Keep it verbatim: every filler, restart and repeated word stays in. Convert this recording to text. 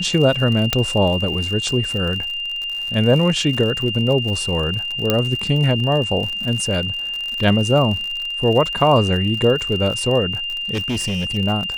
she let her mantle fall that was richly furred. And then was she girt with a noble sword, whereof the king had marvel, and said, Damosel, for what cause are ye girt with that sword? It beseemeth you not.